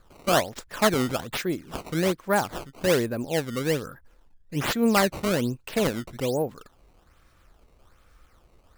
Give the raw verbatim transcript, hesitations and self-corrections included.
felled, cutting dry trees to make rafts to carry them over the river, and soon my turn came to go over.